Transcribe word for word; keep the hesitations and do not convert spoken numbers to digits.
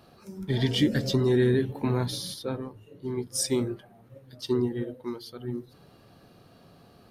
Lil G akenyerere ku masaro y'imitsindo.